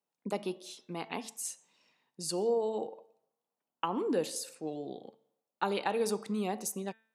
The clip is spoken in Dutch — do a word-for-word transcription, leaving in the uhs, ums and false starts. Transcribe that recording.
dat ik mij echt zo anders voel. Allee, ergens ook niet. Hè. Het is niet dat